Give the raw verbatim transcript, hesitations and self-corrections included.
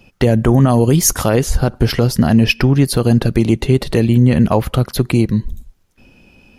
Der Donau-Ries-Kreis hat beschlossen, eine Studie zur Rentabilität der Linie in Auftrag zu geben.